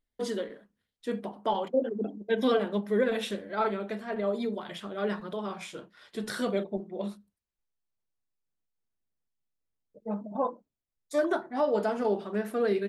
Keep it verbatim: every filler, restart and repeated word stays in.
级的人，就保保证两个做两个不认识，然后你要跟他聊一晚上，聊两个多小时，就特别恐怖。然后真的，然后我当时我旁边分了一个